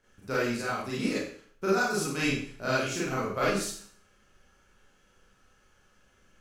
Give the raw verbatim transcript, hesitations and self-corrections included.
days out of the year. But that doesn't mean uh, you shouldn't have a base.